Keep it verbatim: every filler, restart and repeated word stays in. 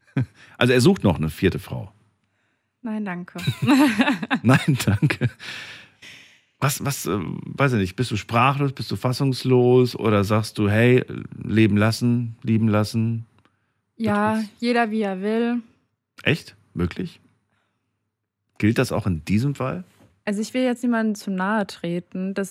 Also er sucht noch eine vierte Frau. Nein, danke. Nein, danke. Was, was, äh, weiß ich nicht, bist du sprachlos, bist du fassungslos oder sagst du, hey, leben lassen, lieben lassen? Ja, Betrifft. Jeder wie er will. Echt? Möglich? Gilt das auch in diesem Fall? Also ich will jetzt niemandem zu nahe treten. Das